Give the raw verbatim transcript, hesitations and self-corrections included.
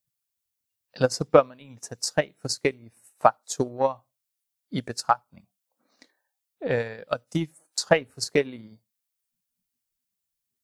Eller så bør man egentlig tage tre forskellige faktorer i betragtning. Øh, og de tre forskellige